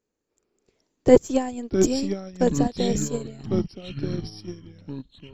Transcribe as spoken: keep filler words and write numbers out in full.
татьянин день двадцатая серия